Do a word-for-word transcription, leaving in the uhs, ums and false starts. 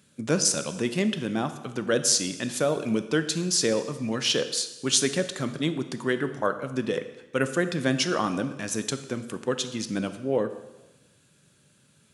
Thus settled, they came to the mouth of the Red Sea, and fell in with thirteen sail of more ships, which they kept company with the greater part of the day, but afraid to venture on them, as they took them for Portuguese men of war.